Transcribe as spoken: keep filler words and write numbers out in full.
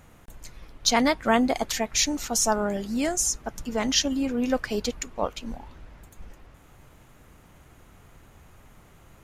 Janet ran the attraction for several years, but eventually relocated to Baltimore.